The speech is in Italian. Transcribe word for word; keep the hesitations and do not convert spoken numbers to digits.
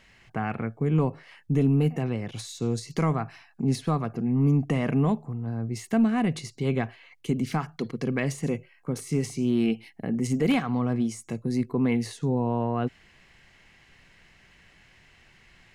quello del metaverso. Si trova il suo avatar in un interno con vista mare, ci spiega che di fatto potrebbe essere qualsiasi eh, desideriamo la vista, così come il suo